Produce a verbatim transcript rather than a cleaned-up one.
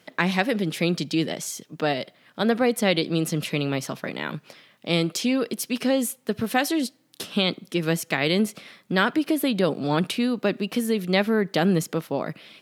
I haven't been trained to do this, but on the bright side, it means I'm training myself right now. And two, it's because the professors can't give us guidance, not because they don't want to, but because they've never done this before.